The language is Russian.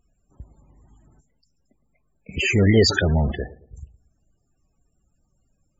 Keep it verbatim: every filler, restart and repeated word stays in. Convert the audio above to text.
Еще лес кому-то.